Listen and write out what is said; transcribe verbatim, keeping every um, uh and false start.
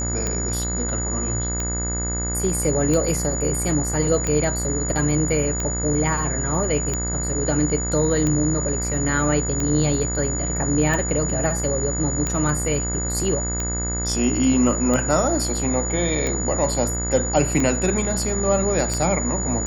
de, de, de calcomanías. Sí, se volvió eso que decíamos, algo que era absolutamente popular, ¿no? De que absolutamente todo el mundo coleccionaba y tenía, y esto de intercambiar, creo que ahora se volvió como mucho más eh, exclusivo. Sí, y no, no es nada de eso, sino que, bueno, o sea, te- al final termina siendo algo de azar, ¿no? Como